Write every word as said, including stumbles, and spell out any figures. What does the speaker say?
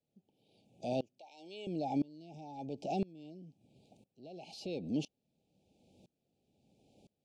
التعاميم اللي عملناها عم بتأمن للحساب مش